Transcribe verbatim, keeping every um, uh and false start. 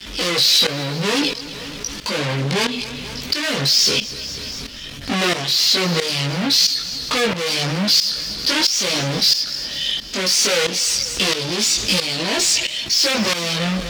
e soube, coube, trouxe. Nós soubemos, coubemos, trouxemos. Vocês, eles, elas souberam,